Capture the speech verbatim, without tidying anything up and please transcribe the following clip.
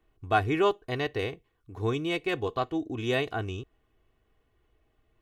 বাহিৰত এনেতে ঘৈণীয়েকে বঁটাটো উলিয়াই আনি